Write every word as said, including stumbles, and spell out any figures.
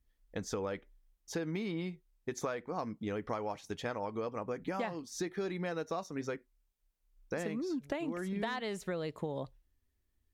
And so like, to me, it's like, well, you know, he probably watches the channel. I'll go up and I'll be like, yo, yeah. sick hoodie, man. That's awesome. And he's like, thanks. So, mm, thanks. Who are you? That is really cool.